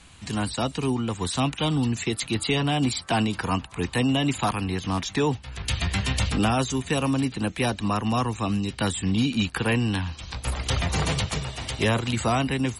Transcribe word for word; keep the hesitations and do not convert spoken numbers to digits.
Zato ireo olona voasambotra noho ny fihetsiketsehana nisy tany Grande-Bretagne ny farany herinandro teo. Nahazo fiaramanidina mpiady maromaro avy amin'ny États-Unis, Ukraine. Ary liva andray